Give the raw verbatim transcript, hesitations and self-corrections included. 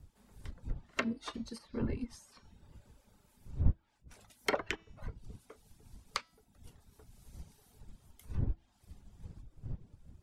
and it should just release.